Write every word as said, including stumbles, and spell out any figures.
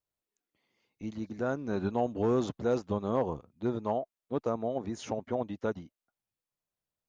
Il y glane de nombreuses places d'honneur, devenant notamment vice-champion d'Italie.